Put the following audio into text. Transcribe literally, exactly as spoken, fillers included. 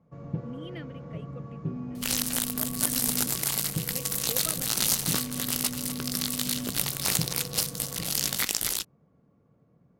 ನೀನು ಅವರಿಗೆ ಕೈ ಕೊಟ್ಟಿದ್ದು ಕೋಪ